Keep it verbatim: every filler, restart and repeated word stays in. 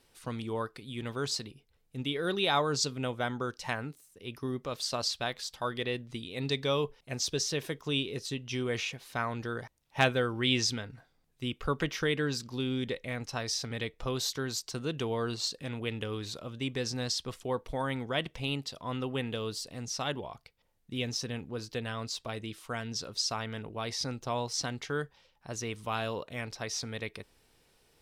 from York University. In the early hours of November tenth, a group of suspects targeted the Indigo and specifically its Jewish founder, Heather Reisman. The perpetrators glued anti-Semitic posters to the doors and windows of the business before pouring red paint on the windows and sidewalk. The incident was denounced by the Friends of Simon Wiesenthal Center as a vile anti-Semitic attack.